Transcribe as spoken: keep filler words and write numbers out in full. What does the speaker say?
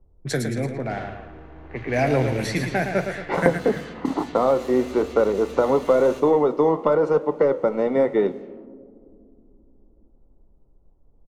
un servidor para crear la universidad. No, sí, está, está muy padre. Estuvo, estuvo muy padre esa época de pandemia que